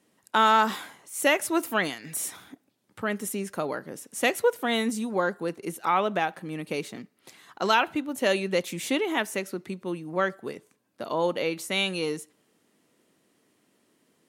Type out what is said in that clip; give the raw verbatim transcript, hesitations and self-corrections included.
Uh, sex with friends, parentheses, coworkers. Sex with friends you work with is all about communication. A lot of people tell you that you shouldn't have sex with people you work with. The old age saying is,